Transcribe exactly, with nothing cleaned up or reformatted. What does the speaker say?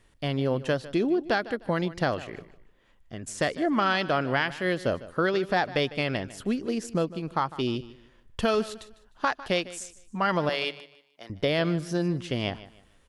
and you'll just do what Doctor Corny tells you, and set your mind on rashers of curly fat bacon and sweetly smoking coffee, toast, hot cakes, marmalade, and damson jam.